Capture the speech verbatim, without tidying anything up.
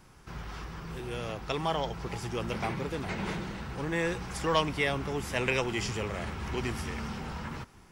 कलमारा operator से जो अंदर काम करते हैं ना, उन्होंने स्लो डाउन किया, उनका कुछ सैलरी का कुछ इशू चल रहा है दो दिन से।